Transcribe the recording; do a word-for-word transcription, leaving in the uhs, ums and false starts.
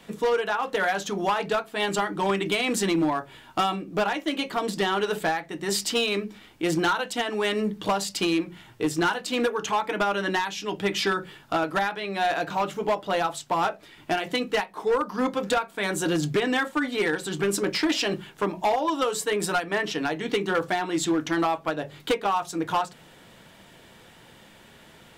floated out there as to why Duck fans aren't going to games anymore. Um, but I think it comes down to the fact that this team is not a ten win plus team. It's not a team that we're talking about in the national picture, uh, grabbing a, a college football playoff spot. And I think that core group of Duck fans that has been there for years, there's been some attrition from all of those things that I mentioned. I do think there are families who are turned off by the kickoffs and the cost.